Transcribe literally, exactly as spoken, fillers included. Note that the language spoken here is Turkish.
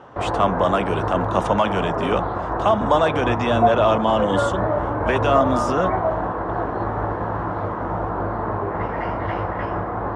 Tam bana göre, tam kafama göre diyor. Tam bana göre diyenlere armağan olsun. Vedamızı